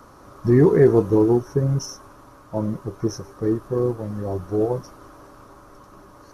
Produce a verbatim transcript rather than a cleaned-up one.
Do you ever doodle things on a piece of paper when you are bored?